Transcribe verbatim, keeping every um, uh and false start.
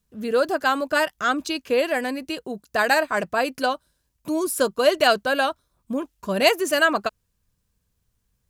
विरोधकांमुखार आमची खेळ रणनिती उक्ताडार हाडपा इतलो तूं सकयल देंवतलो म्हूण खरेंच दिसना म्हाका.